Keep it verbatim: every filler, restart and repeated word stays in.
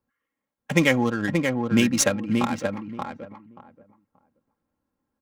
I think I ordered I think I ordered maybe seventy, maybe seventy-five of them.